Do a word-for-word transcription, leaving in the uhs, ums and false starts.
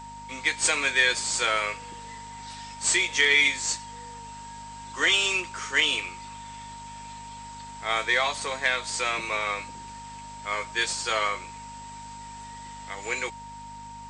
You can get some of this uh, C J's Green Cream. Uh, they also have some uh, of this um, uh, window